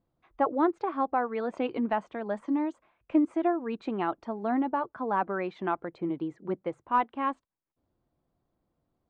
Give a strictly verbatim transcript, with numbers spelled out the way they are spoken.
that wants to help our real estate investor listeners consider reaching out to learn about collaboration opportunities with this podcast